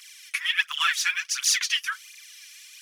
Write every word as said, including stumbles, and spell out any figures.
Commuted the life sentence of sixty-three...